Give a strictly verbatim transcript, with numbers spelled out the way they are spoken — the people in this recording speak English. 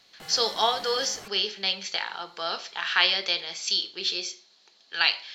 so all those wavelengths that are above are higher than a C which is like